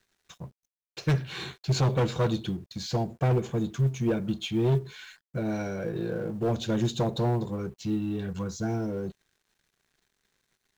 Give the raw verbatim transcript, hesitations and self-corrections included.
froid. Tu sens pas le froid du tout. Tu sens pas le froid du tout. Tu es habitué. Euh, bon, tu vas juste entendre tes voisins euh,